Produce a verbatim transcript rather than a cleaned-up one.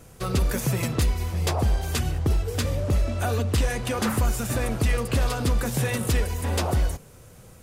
Ela nunca sente. Ela quer que eu lhe faça sentir o que ela nunca sente.